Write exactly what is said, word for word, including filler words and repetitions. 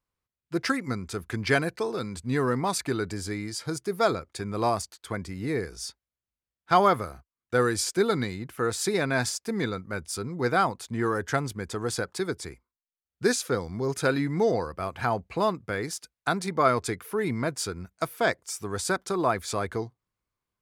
The treatment of congenital and neuromuscular disease has developed in the last twenty years. However, there is still a need for a C N S stimulant medicine without neurotransmitter receptivity. This film will tell you more about how plant-based, antibiotic-free medicine affects the receptor life cycle.